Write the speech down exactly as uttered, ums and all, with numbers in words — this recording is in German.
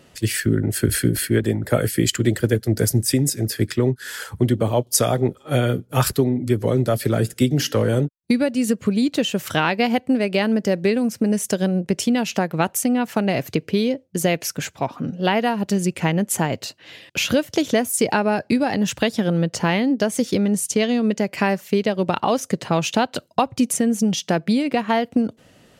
fühlen für, für, für den KfW-Studienkredit und dessen Zinsentwicklung und überhaupt sagen, äh, Achtung, wir wollen da vielleicht gegensteuern. Über diese politische Frage hätten wir gern mit der Bildungsministerin Bettina Stark-Watzinger von der F D P selbst gesprochen. Leider hatte sie keine Zeit. Schriftlich lässt sie aber über eine Sprecherin mitteilen, dass sich ihr Ministerium mit der KfW darüber ausgetauscht hat, ob die Zinsen stabil gehalten